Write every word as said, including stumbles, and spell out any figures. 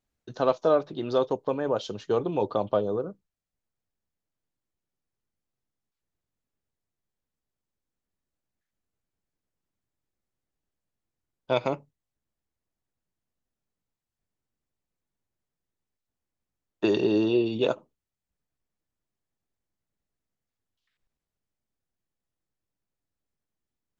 Taraftar artık imza toplamaya başlamış. Gördün mü o kampanyaları? Aha. Ee, ya